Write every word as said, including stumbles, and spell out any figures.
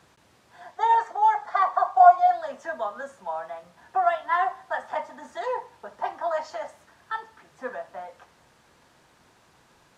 There's more Peppa for you later on this morning. But right now, let's head to the zoo with Pinkalicious and Peter Riffick.